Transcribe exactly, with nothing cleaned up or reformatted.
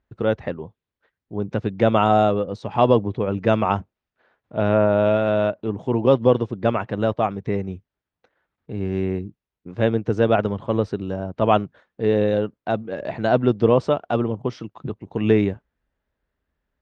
ذكريات حلوة. وانت في الجامعة صحابك بتوع الجامعة. آه الخروجات برضو في الجامعة كان لها طعم تاني. إيه، فاهم انت ازاي بعد ما نخلص ال- طبعا. إيه، قبل- احنا قبل الدراسة، قبل ما نخش الك- الكلية.